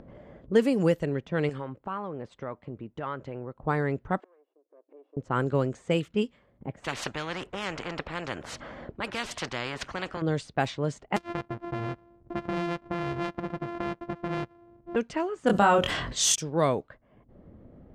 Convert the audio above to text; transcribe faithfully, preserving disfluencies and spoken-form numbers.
Living with and returning home following a stroke can be daunting, requiring preparation for a patient's ongoing safety, accessibility, and independence. My guest today is clinical nurse specialist. So tell us about stroke.